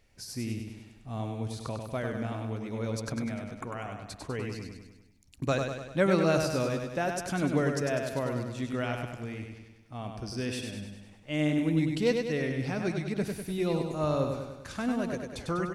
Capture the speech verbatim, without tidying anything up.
see, um, which is called Fire Mountain, where the oil is coming out of the ground. It's crazy. But nevertheless, though, it, that's kind of where it's at as far as geographically uh, positioned. And when you get there, you have a, you get a feel of kind of like a Turkey